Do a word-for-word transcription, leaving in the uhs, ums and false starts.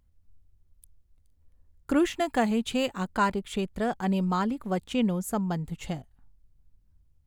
કૃષ્ણ કહે છે, આ કાર્યક્ષેત્ર અને માલિક વચ્ચેનો સંબંધ છે.